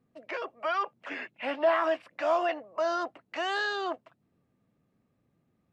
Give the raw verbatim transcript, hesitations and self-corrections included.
Goop boop. And now it's going boop goop.